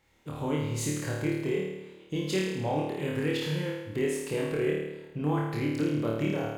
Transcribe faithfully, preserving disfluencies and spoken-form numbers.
ᱦᱚᱭ ᱦᱤᱸᱥᱤᱫ ᱠᱷᱟᱹᱛᱤᱨ ᱛᱮ ᱤᱧ ᱪᱮᱫ ᱢᱟᱣᱩᱱᱴ ᱮᱵᱷᱟᱨᱮᱥᱴ ᱨᱮ ᱵᱮᱥ ᱠᱮᱢᱯ ᱨᱮ ᱱᱚᱶᱟ ᱴᱨᱤᱯ ᱫᱚᱧ ᱵᱟᱹᱛᱤᱞᱟ ?